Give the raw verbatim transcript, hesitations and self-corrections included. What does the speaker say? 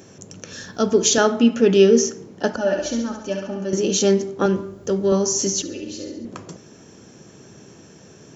A book shall be produced, a collection of their conversations on the world's situation.